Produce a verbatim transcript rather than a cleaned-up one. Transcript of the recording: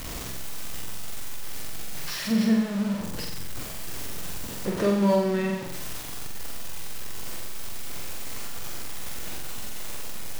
É tão bom, né?